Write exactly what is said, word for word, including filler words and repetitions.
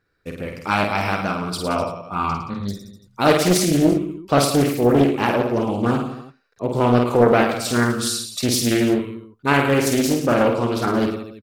they picked. I, I have that one as well. Um, mm-hmm. I like T C U plus three forty at Oklahoma. Oklahoma quarterback concerns. T C U, not a great season, but Oklahoma's not really